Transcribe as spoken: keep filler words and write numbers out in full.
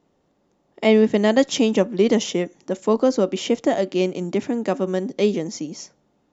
And with another change of leadership the focus will be shifted again in different government agencies